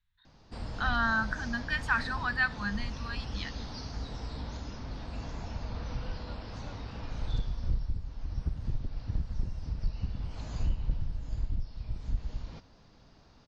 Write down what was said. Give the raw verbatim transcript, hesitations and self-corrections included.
呃，可能更想生活在国内多一点。